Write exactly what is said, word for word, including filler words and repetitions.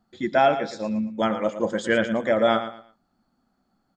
digital, que son, bueno, las profesiones, ¿no? Que ahora